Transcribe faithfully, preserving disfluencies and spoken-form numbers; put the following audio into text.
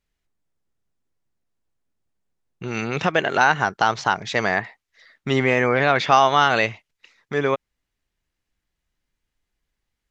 อืมถ้าเป็นร้านอาหารตามสั่งใช่ไหมมีเมนูที่เราชอบมากเลย